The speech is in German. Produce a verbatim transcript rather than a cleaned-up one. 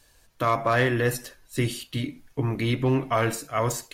Dabei lässt sich die Umgebung als Ausgangspunkt